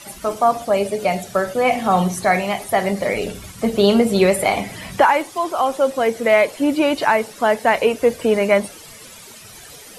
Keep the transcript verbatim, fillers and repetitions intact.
Football plays against Berkeley at home starting at seven thirty. The theme is U S A. The Ice Bulls also play today at T G H Iceplex at eight fifteen against